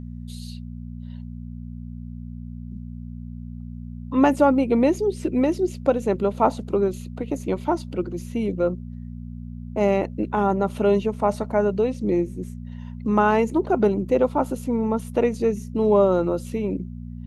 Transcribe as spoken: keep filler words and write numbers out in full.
Mas, ó, amiga, mesmo se, mesmo se, por exemplo, eu faço progressiva, porque assim, eu faço progressiva, é, a- na franja eu faço a cada dois meses, mas no cabelo inteiro eu faço assim umas três vezes no ano, assim.